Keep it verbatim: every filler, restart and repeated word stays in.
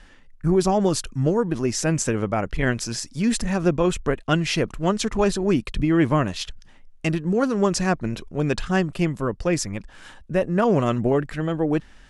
who was almost morbidly sensitive about appearances, used to have the bowsprit unshipped once or twice a week to be revarnished, and it more than once happened, when the time came for replacing it, that no one on board could remember which